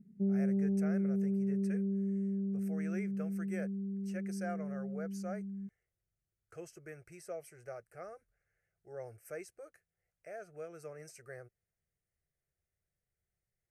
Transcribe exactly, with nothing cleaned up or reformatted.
I had a good time, and I think you did too. Before you leave, don't forget, check us out on our website, coastal bend peace officers dot com. We're on Facebook, as well as on Instagram.